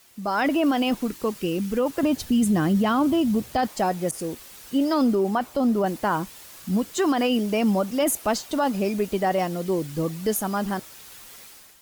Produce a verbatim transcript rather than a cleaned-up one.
ಬಾಡಿಗೆ ಮನೆ ಹುಡ್ಕೋಕೆ ಬ್ರೋಕರೇಜ್ ಫೀಸ್ನ ಯಾವುದೇ ಗುಟ್ಟಾದ ಚಾರ್ಜಸ್ಸು ಇನ್ನೊಂದು ಮತ್ತೊಂದು ಅಂತ ಮುಚ್ಚು ಮರೆ ಇಲ್ಲದೆ ಮೊದಲೇ ಸ್ಪಷ್ಟವಾಗಿ ಹೇಳ್ಬಿಟ್ಟಿದ್ದಾರೆ ಅನ್ನೋದು ದೊಡ್ಡ ಸಮಾಧಾನ.